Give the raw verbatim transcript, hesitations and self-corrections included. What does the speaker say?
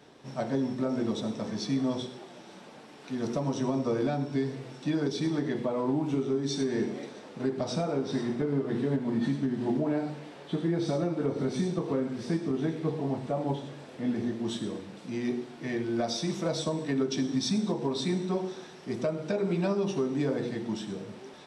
Acá hay un plan de los santafesinos que lo estamos llevando adelante. Quiero decirle que para orgullo yo hice repasar al secretario de Regiones, Municipios y Comunas. Yo quería saber de los trescientos cuarenta y seis proyectos cómo estamos en la ejecución. Y eh, las cifras son que el ochenta y cinco por ciento están terminados o en vía de ejecución.